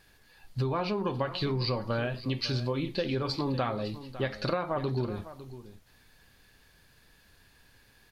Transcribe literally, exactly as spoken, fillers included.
Wyłażą robaki różowe, nieprzyzwoite i rosną dalej, jak trawa do góry.